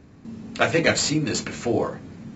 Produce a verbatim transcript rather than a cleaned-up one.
I think I've seen this before.